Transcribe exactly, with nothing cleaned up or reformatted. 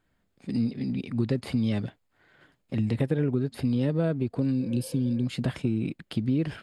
في الن- جداد في النيابة. الدكاترة الجداد في النيابة بيكون لسه ما عندهمش دخل كبير،